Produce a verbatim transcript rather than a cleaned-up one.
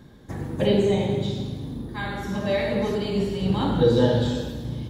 Presente. Carlos Roberto Rodrigues Lima. Presente.